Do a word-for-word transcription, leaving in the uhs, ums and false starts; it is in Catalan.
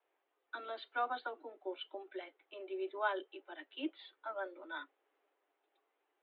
En les proves del concurs complet individual i per equips abandonà.